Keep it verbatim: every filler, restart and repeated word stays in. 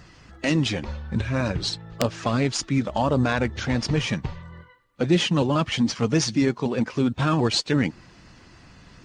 engine, and has a five-speed automatic transmission. Additional options for this vehicle include power steering,